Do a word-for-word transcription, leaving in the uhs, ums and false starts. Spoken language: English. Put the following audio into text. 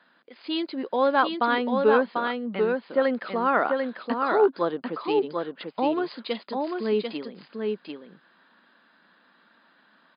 It seemed to be all about buying Bertha and selling Clara, selling Clara, a cold-blooded proceeding, cold-blooded proceeding, almost suggested almost slave, suggested dealing. slave dealing.